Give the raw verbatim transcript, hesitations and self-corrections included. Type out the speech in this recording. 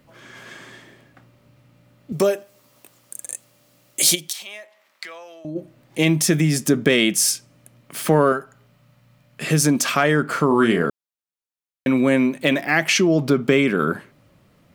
But he can't go into these debates for his entire career. And when an actual debater